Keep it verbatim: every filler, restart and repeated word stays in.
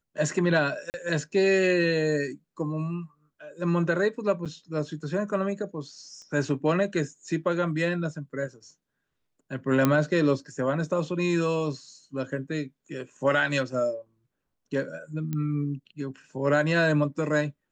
Es que mira, es que como en Monterrey, pues la, pues la situación económica, pues se supone que sí pagan bien las empresas. El problema es que los que se van a Estados Unidos, la gente que foránea, o sea, que, que foránea de Monterrey,